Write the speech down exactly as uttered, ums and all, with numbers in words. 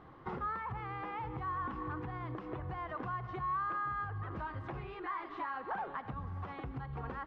My head, yeah, and then you better watch out. I'm gonna scream and shout. I don't say much when I